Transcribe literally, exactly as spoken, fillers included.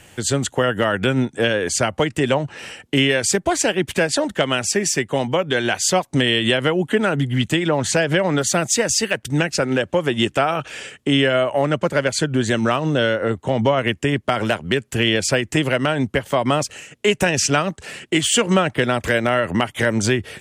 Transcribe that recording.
Madison Square Garden, euh, ça n'a pas été long. Et euh, c'est pas sa réputation de commencer ses combats de la sorte, mais il y avait aucune ambiguïté. Là, on le savait, on a senti assez rapidement que ça n'allait pas veiller tard. Et euh, on n'a pas traversé le deuxième round, euh, un combat arrêté par l'arbitre. Et ça a été vraiment une performance étincelante. Et sûrement que l'entraîneur Marc Ramsay